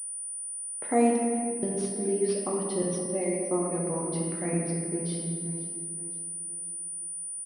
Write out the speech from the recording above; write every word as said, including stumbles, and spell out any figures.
Praise leaves otters very vulnerable to prey depletion.